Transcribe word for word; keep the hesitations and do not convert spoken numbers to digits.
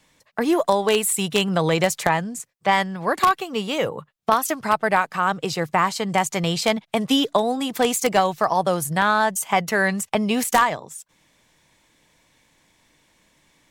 Are you always seeking the latest trends? Then we're talking to you. Boston Proper dot com is your fashion destination and the only place to go for all those nods, head turns, and new styles.